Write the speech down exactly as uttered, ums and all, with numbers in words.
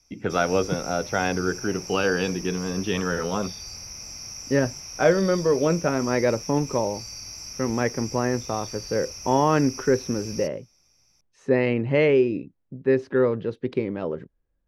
because I wasn't uh, trying to recruit a player in to get him in January first. Yeah, I remember one time I got a phone call from my compliance officer on Christmas Day saying, hey, this girl just became eligible.